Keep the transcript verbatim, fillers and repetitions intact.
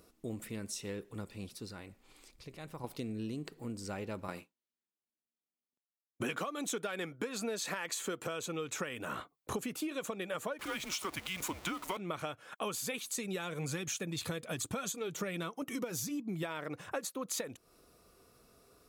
um finanziell unabhängig zu sein. Klick einfach auf den Link und sei dabei. Willkommen zu deinem Business Hacks für Personal Trainer. Profitiere von den erfolgreichen Strategien von Dirk Wonnmacher aus sechzehn Jahren Selbstständigkeit als Personal Trainer und über sieben Jahren als Dozent.